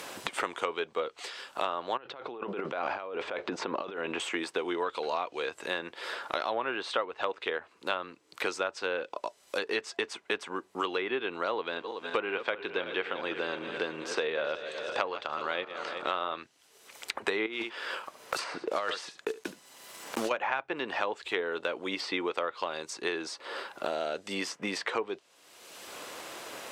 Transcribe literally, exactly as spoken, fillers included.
from COVID, but um, want to talk a little bit about how it affected some other industries that we work a lot with. And I, I wanted to start with healthcare because um, that's a it's it's it's related and relevant, but it affected them differently than than say a Peloton, right? Um, they are. What happened in healthcare that we see with our clients is uh, these these COVID